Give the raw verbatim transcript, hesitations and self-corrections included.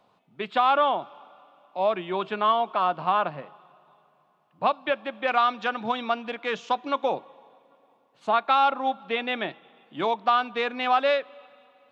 विचारों और योजनाओं का आधार है। भव्य दिव्य राम जन्मभूमि मंदिर के स्वप्न को साकार रूप देने में योगदान देने वाले